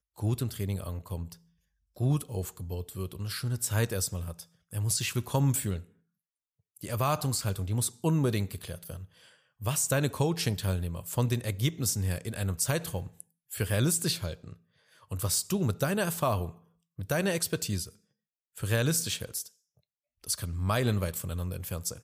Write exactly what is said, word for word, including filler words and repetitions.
gut im Training ankommt, gut aufgebaut wird und eine schöne Zeit erstmal hat. Er muss sich willkommen fühlen. Die Erwartungshaltung, die muss unbedingt geklärt werden. Was deine Coaching-Teilnehmer von den Ergebnissen her in einem Zeitraum für realistisch halten und was du mit deiner Erfahrung, mit deiner Expertise für realistisch hältst, das kann meilenweit voneinander entfernt sein.